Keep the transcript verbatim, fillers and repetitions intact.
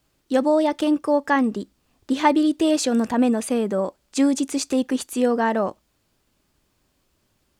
予防や健康管理、リハビリテーションのための制度を充実していく必要があろう。